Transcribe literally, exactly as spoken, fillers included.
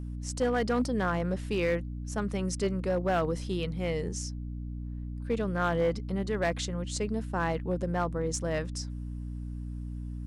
Still, I don't deny I'm afeard some things didn't go well with he and his. Creedle nodded in a direction which signified where the Melburys lived.